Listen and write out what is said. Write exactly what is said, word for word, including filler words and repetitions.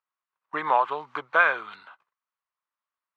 Remodel the bone.